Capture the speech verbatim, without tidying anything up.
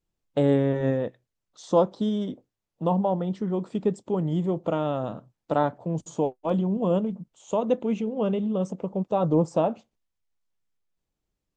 É, Só que normalmente o jogo fica disponível para para console um ano e só depois de um ano ele lança para computador, sabe?